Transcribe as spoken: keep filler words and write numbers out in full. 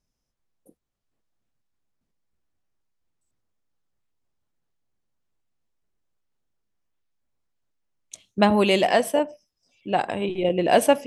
ما هو للأسف، لا هي للأسف